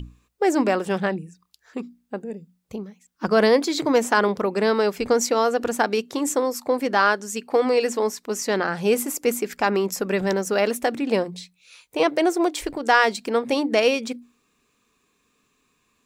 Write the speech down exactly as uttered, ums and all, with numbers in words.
Mas um belo jornalismo. Adorei. Tem mais. Agora, antes de começar um programa, eu fico ansiosa para saber quem são os convidados e como eles vão se posicionar. Esse especificamente sobre a Venezuela está brilhante. Tem apenas uma dificuldade, que não tem ideia de